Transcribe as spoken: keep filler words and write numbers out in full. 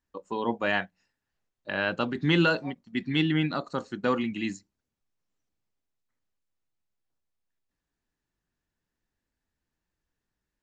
في اوروبا يعني. آه طب بتميل ل... بتميل لمين اكتر في الدوري الانجليزي؟